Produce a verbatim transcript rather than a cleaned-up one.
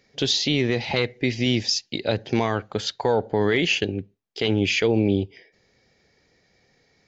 To see the happy thieves at Marcos Corporation, can you show me?